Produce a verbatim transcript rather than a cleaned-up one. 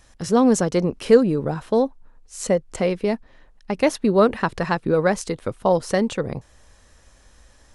"As long as I didn't kill you, Raffle," said Tavia, "I guess we won't have to have you arrested for false entering."